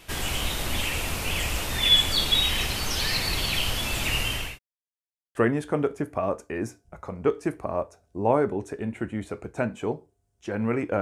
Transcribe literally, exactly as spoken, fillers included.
Frobenius conductive part is a conductive part liable to introduce a potential, generally